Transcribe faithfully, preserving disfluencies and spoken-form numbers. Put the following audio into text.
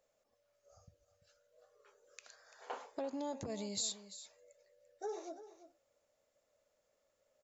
родной париж